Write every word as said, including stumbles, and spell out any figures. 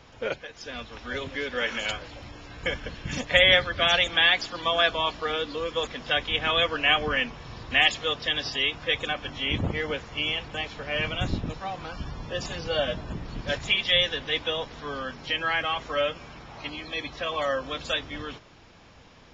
That sounds real good right now. Hey everybody, Max from Moab Off-Road, Louisville, Kentucky. However, now we're in Nashville, Tennessee, picking up a Jeep here with Ian. Thanks for having us. No problem, man. This is a, a T J that they built for GenRide Off-Road. Can you maybe tell our website viewers